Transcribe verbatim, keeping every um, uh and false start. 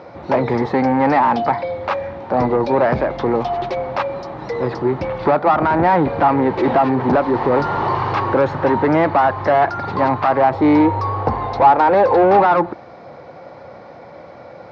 Lek gawe sing ngene anteh. Tonggoku resek bolo. Wis kuwi. Buat warnanya hitam hitam gelap ya, Bol. Terus strippingnya pakai yang variasi warnanya ungu karo